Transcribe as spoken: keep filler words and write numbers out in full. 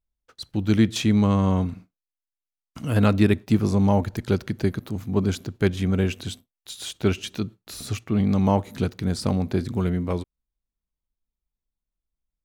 сподели, че има една директива за малките клетки, тъй като в бъдеще пет джи мрежите ще, ще разчитат също и на малки клетки, не само тези големи базови.